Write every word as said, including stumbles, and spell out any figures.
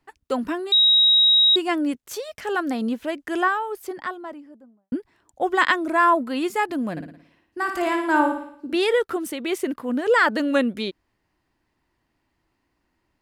दंफांनि सिगांनि थि खालामनायनिफ्राय गोलावसिन आलमारि होदोंमोन, अब्ला आं राव गैयै जादोंमोन, नाथाय आंनाव बे रोखोमसे बेसेनखौनो लादोंमोन।